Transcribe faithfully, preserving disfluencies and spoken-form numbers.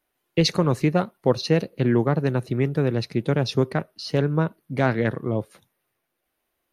Es conocida por ser el lugar de nacimiento de la escritora sueca Selma Lagerlöf.